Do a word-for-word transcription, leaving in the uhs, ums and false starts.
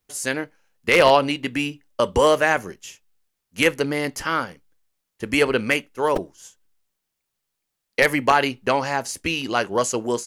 center, they all need to be above average. Give the man time to be able to make throws. Everybody don't have speed like Russell Wilson.